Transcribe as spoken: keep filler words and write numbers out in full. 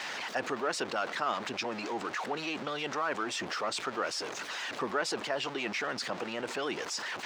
at Progressive dot com to join the over twenty-eight million drivers who trust Progressive. Progressive Casualty Insurance Company and Affiliates.